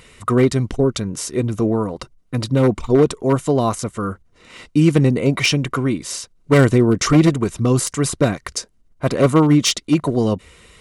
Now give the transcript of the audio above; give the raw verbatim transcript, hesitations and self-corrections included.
great importance in the world, and no poet or philosopher, even in ancient Greece, where they were treated with most respect, had ever reached equal